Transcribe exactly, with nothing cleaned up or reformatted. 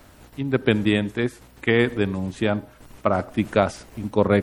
independientes que denuncian prácticas incorrectas.